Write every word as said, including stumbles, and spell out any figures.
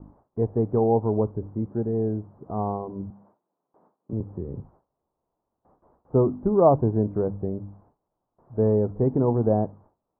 if they go over what the secret is. Um, let me see. So Suroth is interesting. They have taken over that